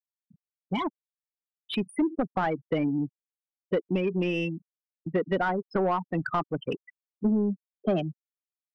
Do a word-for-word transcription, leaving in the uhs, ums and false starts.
yeah, she simplified things that made me, that, that I so often complicate. Mm-hmm. Same.